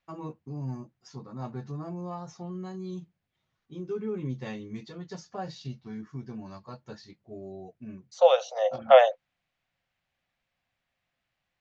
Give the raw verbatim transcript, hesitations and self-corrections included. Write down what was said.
あの、うん、そうだな、ベトナムはそんなにインド料理みたいにめちゃめちゃスパイシーという風でもなかったし、こう、うん。そうですね、あのはい。